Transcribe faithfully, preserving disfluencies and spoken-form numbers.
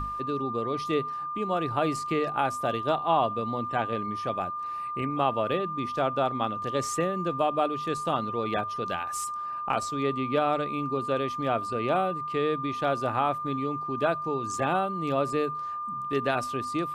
رو به رشد بیماری هایی است که از طریق آب منتقل می شود. این موارد بیشتر در مناطق سند و بلوچستان رؤیت شده است. از سوی دیگر این گزارش می‌افزاید که بیش از هفت میلیون کودک و زن نیاز به دسترسی